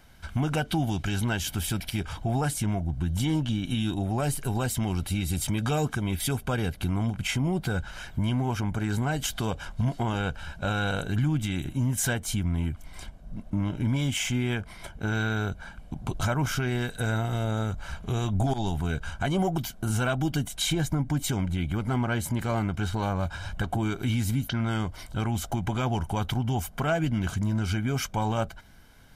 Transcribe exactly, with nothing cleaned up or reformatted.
Мы готовы признать, что все-таки у власти могут быть деньги, и у власть, власть может ездить с мигалками, и все в порядке. Но мы почему-то не можем признать, что э, э, люди инициативные, имеющие э, хорошие э, э, головы, они могут заработать честным путем деньги. Вот нам Раиса Николаевна прислала такую язвительную русскую поговорку: от трудов праведных не наживешь палат